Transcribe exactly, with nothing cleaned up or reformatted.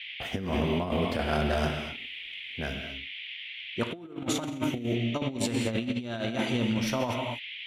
رحمه الله تعالى. نعم. يقول المصنف أبو زكريا يحيى بن شرف